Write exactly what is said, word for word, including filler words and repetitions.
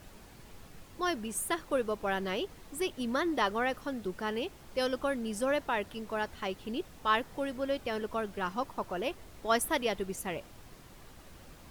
মই বিশ্বাস কৰিব পৰা নাই যে ইমান ডাঙৰ এখন দোকানে তেওঁলোকৰ নিজৰে পাৰ্কিং কৰা ঠাইখিনিত পাৰ্ক কৰিবলৈ তেওঁলোকৰ গ্ৰাহকসকলে পইচা দিয়াটো বিচাৰে।